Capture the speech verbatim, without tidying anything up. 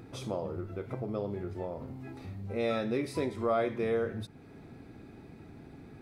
smaller, they're a couple millimeters long. And these things ride there. And